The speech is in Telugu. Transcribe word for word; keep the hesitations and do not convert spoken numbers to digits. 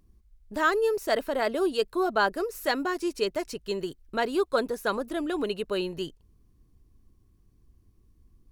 ధాన్యం సరఫరాలో ఎక్కువ భాగం సంభాజీ చేత చిక్కింది మరియు కొంత సముద్రంలో మునిగిపోయింది.